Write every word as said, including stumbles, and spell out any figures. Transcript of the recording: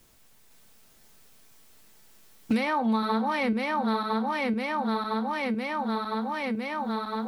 没有吗？我也没有吗？我也没有吗？我也没有吗？我也没有吗？